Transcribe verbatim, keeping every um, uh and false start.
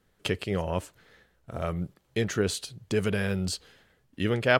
kicking off, um, interest, dividends, even capital